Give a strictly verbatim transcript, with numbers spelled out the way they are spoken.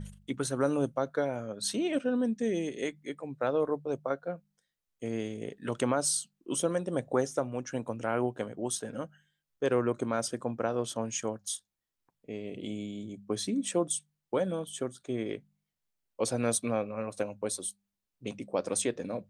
Y pues hablando de paca, sí, realmente he, he comprado ropa de paca. Eh, lo que más, usualmente me cuesta mucho encontrar algo que me guste, ¿no? Pero lo que más he comprado son shorts. Eh, y pues sí, shorts buenos, shorts que, o sea, no, es- no, no los tengo puestos veinticuatro siete, ¿no?